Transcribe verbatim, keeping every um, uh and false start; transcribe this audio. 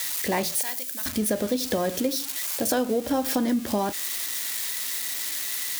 Gleichzeitig macht dieser Bericht deutlich, dass Europa von Import